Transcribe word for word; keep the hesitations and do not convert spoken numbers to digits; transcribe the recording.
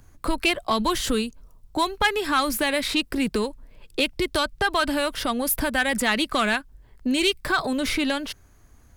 লেখকের অবশ্যই company house দ্বারা স্বীকৃত একটি তত্ত্বাবধায়ক সংস্থা দ্বারা জারি করা নিরীক্ষা অনুশীলন